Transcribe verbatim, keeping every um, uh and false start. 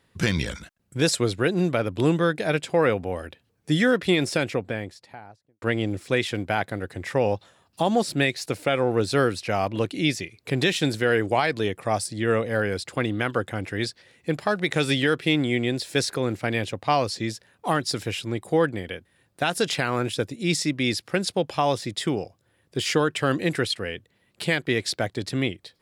Opinion. This was written by the Bloomberg editorial board. The European Central Bank's task of bringing inflation back under control almost makes the Federal Reserve's job look easy. Conditions vary widely across the euro area's twenty member countries, in part because the European Union's fiscal and financial policies aren't sufficiently coordinated. That's a challenge that the E C B's principal policy tool, the short-term interest rate, can't be expected to meet.